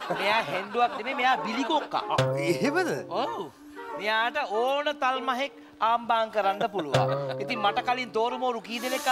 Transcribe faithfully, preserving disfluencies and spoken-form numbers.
මෙයා හෙන්ඩුවක් නෙමෙයි මෙයා බිලිකොක්කා. එහෙමද? ඔව්. මෙයාට ඕන තල්මහෙක් ආම්බාම් කරන්න පුළුවන්. ඉතින් මට කලින් දෝරු මෝරු කී දෙනෙක්